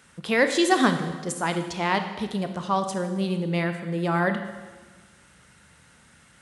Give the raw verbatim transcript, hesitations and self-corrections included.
Care if she's a hundred, decided Tad, picking up the halter and leading the mare from the yard.